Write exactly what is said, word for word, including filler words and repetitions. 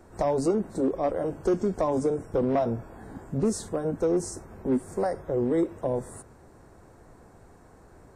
thousand to R M thirty thousand per month. These rentals reflect a rate of